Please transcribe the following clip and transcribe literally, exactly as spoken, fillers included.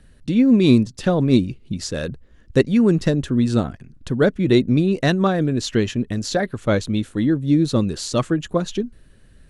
"Do you mean to tell me," he said, "that you intend to resign, to repudiate me and my administration, and sacrifice me for your views on this suffrage question?"